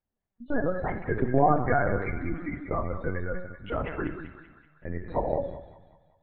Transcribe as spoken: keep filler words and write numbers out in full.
It looks like it's a blonde guy looking goofy, so I'm assuming that's Josh Freese, and he's tall.